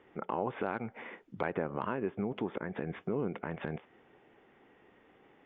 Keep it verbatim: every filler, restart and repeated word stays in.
Aussagen bei der Wahl des Notrufs eins eins null und eins eins